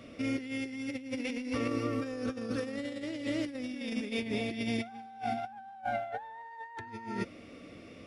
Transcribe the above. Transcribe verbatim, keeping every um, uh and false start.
വെറുതെ